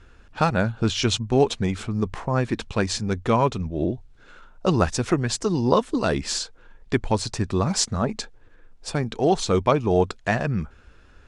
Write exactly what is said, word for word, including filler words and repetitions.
Hannah has just brought me from the private place in the garden wall a letter from Mister Lovelace, deposited last night, signed also by Lord M.